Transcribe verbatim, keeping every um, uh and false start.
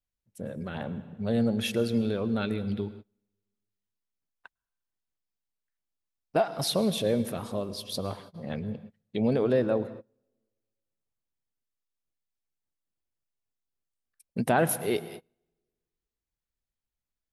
مع ما هي مش لازم اللي قلنا عليهم دول. لا اصل هو مش هينفع خالص بصراحة يعني، يوموني قليل أوي. انت عارف ايه؟